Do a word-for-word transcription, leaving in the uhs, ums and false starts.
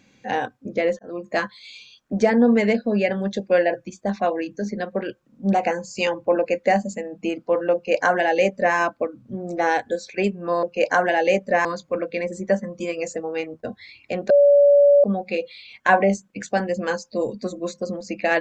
uh, ya eres adulta, ya no me dejo guiar mucho por el artista favorito, sino por la canción, por lo que te hace sentir, por lo que habla la letra, por la- los ritmos que habla la letra, por lo que necesitas sentir en ese momento. Entonces, como que abres, expandes más tu- tus gustos musicales